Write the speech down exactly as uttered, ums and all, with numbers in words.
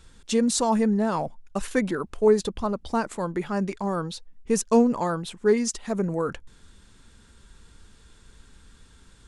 Jim saw him now, a figure poised upon a platform behind the arms, his own arms raised heavenward.